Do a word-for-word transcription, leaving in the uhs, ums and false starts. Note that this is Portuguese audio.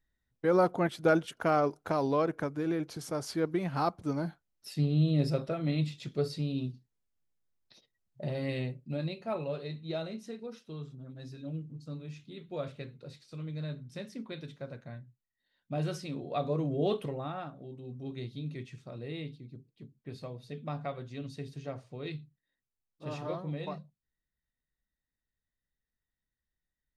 Pela quantidade de cal- calórica dele, ele te sacia bem rápido, né? Sim, exatamente. Tipo assim, é, não é nem calórico, e além de ser gostoso, né? Mas ele é um, um sanduíche que, pô, acho que, é, acho que se eu não me engano é cento e cinquenta de cada carne. Mas assim, o- agora o outro lá, o do Burger King que eu te falei, que, que, que o pessoal sempre marcava dia, não sei se tu já foi. Já chegou a Aham. comer Qua- ele?